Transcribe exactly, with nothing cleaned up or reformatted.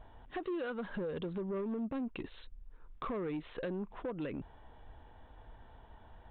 Have you ever heard of the Roman bancus, Corys and Quadling?